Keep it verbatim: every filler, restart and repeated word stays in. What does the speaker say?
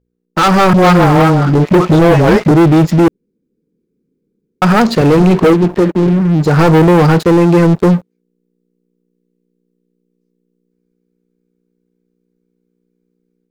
हाँ हाँ हाँ हाँ बिल्कुल फ्री है भाई, पूरी बीच भी। हाँ हाँ चलेंगे, कोई दिक्कत नहीं है, जहाँ बोलो वहाँ चलेंगे हम तो।